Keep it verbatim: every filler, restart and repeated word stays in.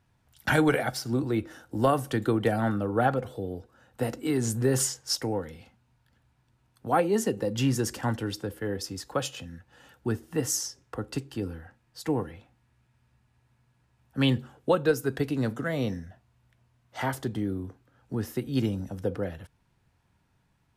I would absolutely love to go down the rabbit hole that is this story. Why is it that Jesus counters the Pharisees' question with this particular story? I mean, what does the picking of grain have to do with the eating of the bread?